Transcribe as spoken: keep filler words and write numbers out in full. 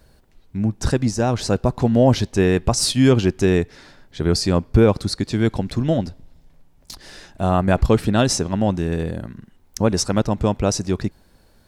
mood très bizarre. Je ne savais pas comment, j'étais pas sûr, j'étais, j'avais aussi un peur, tout ce que tu veux, comme tout le monde. Euh, mais après, au final, c'est vraiment des, ouais, de se remettre un peu en place et dire, ok,